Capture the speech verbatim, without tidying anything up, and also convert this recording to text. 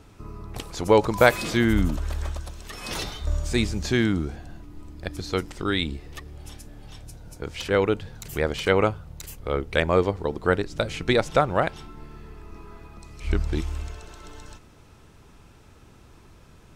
So welcome back to Season two, Episode three of Sheltered. We have a shelter. So game over, roll the credits. That should be us done, right? Should be.